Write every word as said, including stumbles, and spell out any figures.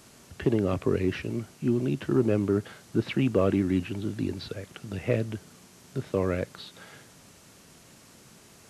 pinning operation, you will need to remember the three body regions of the insect: the head, the thorax,